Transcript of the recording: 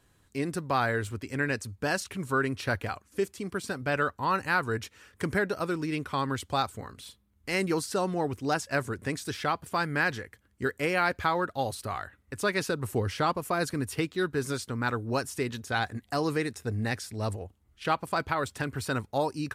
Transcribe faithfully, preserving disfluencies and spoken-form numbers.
into buyers with the internet's best converting checkout, fifteen percent better on average compared to other leading commerce platforms. And you'll sell more with less effort thanks to Shopify Magic, your A I-powered all-star. It's like I said before, Shopify is going to take your business no matter what stage it's at and elevate it to the next level. Shopify powers ten percent of all e-